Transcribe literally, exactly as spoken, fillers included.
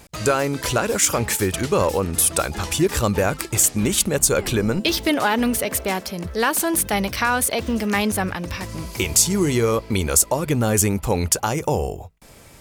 Dein Kleiderschrank quillt über und dein Papierkramberg ist nicht mehr zu erklimmen? Ich bin Ordnungsexpertin. Lass uns deine Chaosecken gemeinsam anpacken. Interior Bindestrich organizing Punkt i o